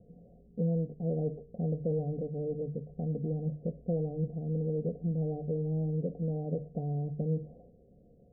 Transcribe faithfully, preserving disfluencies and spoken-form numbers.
And I like kind of the longer voyages. It's fun to be on a ship for a long time and really get to know everyone, get to know all the staff, and